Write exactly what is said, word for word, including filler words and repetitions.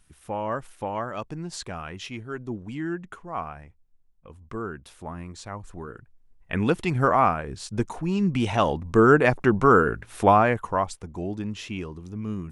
Far, far up in the sky, she heard the weird cry of birds flying southward. And lifting her eyes, the queen beheld bird after bird fly across the golden shield of the moon.